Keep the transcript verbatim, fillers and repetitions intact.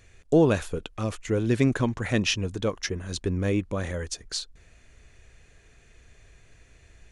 all effort after a living comprehension of the doctrine has been made by heretics.